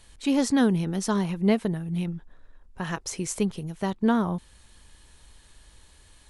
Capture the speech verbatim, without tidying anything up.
She has known him as I have never known him. Perhaps he's thinking of that now.